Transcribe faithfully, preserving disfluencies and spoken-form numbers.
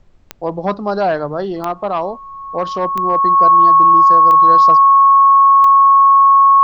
और बहुत मजा आएगा भाई, यहाँ पर आओ। और शॉपिंग वॉपिंग करनी है दिल्ली से, अगर तुझे